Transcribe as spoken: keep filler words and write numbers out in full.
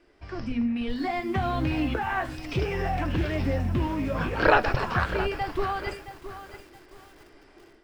Dimmi le nomi, Best Killer, campione del buio, del tuo destino.